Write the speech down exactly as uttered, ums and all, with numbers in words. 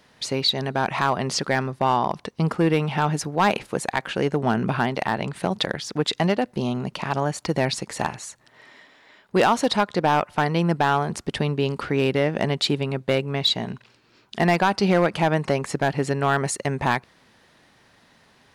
conversation about how Instagram evolved, including how his wife was actually the one behind adding filters, which ended up being the catalyst to their success. We also talked about finding the balance between being creative and achieving a big mission, and I got to hear what Kevin thinks about his enormous impact